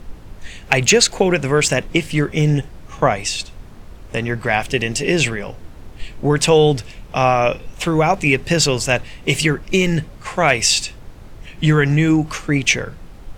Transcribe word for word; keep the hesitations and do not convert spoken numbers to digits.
I just quoted the verse that if you're in Christ, then you're grafted into Israel. We're told uh, throughout the epistles that if you're in Christ, you're a new creature.